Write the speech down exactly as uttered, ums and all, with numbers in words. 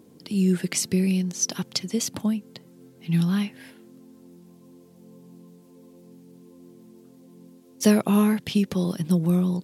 that you've experienced up to this point in your life. There are people in the world